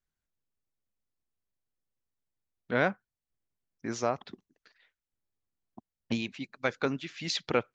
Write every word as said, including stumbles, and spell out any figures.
É, exato. E fica- vai ficando difícil para